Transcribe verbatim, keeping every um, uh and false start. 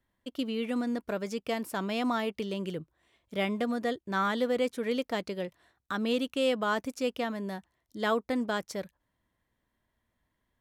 ലേക്ക് വീഴുമെന്ന് പ്രവചിക്കാൻ സമയമായിട്ടില്ലെങ്കിലും രണ്ട് മുതൽ നാല് വരെ ചുഴലിക്കാറ്റുകൾ അമേരിക്കയെ ബാധിച്ചേക്കാമെന്ന് ലൗട്ടൻബാച്ചർ